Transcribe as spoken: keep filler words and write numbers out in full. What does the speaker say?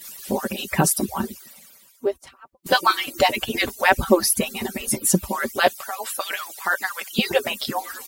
for a custom one. With top-of-the-line dedicated web hosting and amazing support, let ProPhoto partner with you to make your